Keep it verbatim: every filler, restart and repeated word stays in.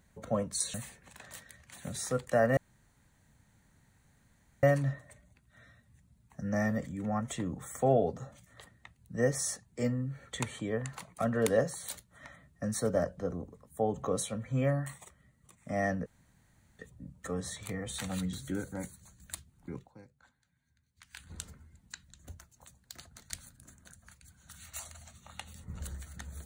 points. So slip that in, and then you want to fold this into here under this, and so that the fold goes from here and it goes here. So let me just do it right real quick.